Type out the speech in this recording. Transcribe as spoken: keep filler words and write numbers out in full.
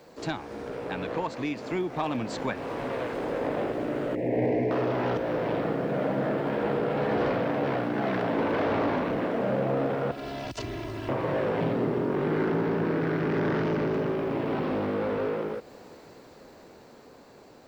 Town, and the course leads through Parliament Square.